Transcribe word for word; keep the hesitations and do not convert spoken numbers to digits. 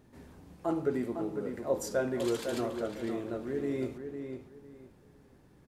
Unbelievable, unbelievable work, outstanding work in our country, and I'm really, really